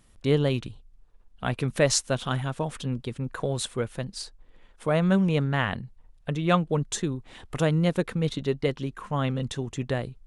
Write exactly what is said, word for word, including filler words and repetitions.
Dear lady, I confess that I have often given cause for offence, for I am only a man, and a young one too, but I never committed a deadly crime until to-day.